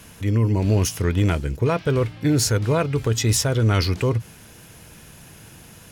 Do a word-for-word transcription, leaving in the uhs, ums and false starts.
din urmă monstrul din adâncul apelor, însă doar după ce îi sar în ajutor